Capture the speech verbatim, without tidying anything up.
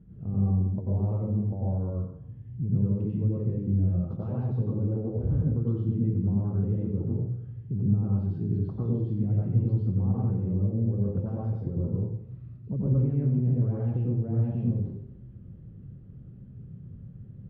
Um, a lot of them are, you know, if you look at the uh, classical liberal versus maybe the modern day liberal, you know, not as, as close to the ideals of the modern day liberal or the classic liberal. But again, we have rational, rational